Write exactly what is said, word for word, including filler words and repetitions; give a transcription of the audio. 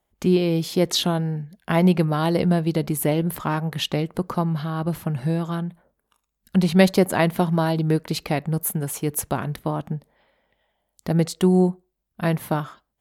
die ich jetzt schon einige Male immer wieder dieselben Fragen gestellt bekommen habe von Hörern. Und ich möchte jetzt einfach mal die Möglichkeit nutzen, das hier zu beantworten, damit du einfach